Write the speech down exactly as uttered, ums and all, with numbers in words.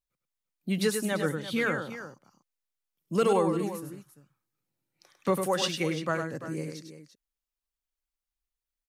You just, you just never, never hear, hear about little Aretha before she gave birth at the age